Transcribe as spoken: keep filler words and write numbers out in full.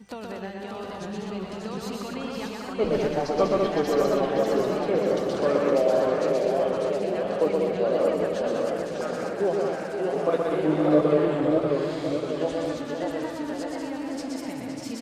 del año dos mil veintidós y con ella